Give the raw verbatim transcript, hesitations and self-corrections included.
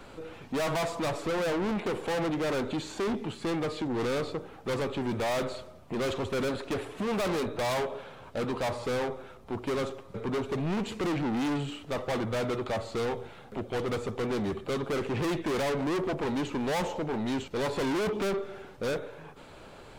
E a vacinação é a única forma de garantir cem por cento da segurança das atividades, e nós consideramos que é fundamental a educação, porque nós podemos ter muitos prejuízos na qualidade da educação por conta dessa pandemia. Portanto, eu quero aqui reiterar o meu compromisso, o nosso compromisso, a nossa luta, né,